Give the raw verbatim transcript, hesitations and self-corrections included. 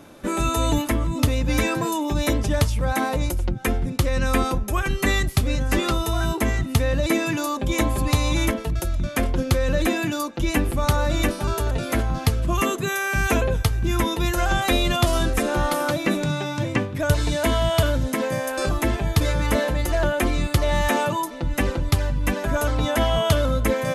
Baby, you're moving just right. Can I one dance with you? Girl, are you looking sweet? Girl, are you looking fine? Oh girl, you're moving right on time. Come young girl, baby, let me love you now. Come young girl.